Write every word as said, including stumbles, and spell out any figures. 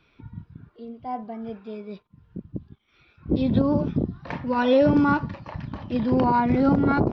ಇಂಥದ್ದು ಬಂದಿದೆ ಇದೆ. ಇದು ವಾಲ್ಯೂಮ್ ಅಪ್ ಇದು ವಾಲ್ಯೂಮ್ ಅಪ್